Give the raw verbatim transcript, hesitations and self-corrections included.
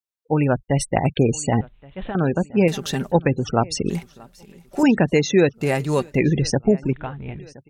olivat tästä äkeissään ja sanoivat Jeesuksen opetuslapsille: kuinka te syötte ja juotte yhdessä publikaanien